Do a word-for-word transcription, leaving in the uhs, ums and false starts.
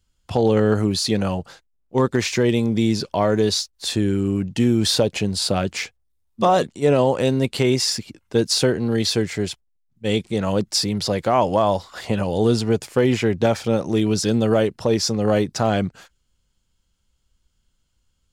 puller who's, you know, orchestrating these artists to do such and such. But, you know, in the case that certain researchers make, you know, it seems like, oh, well, you know, Elizabeth Fraser definitely was in the right place in the right time.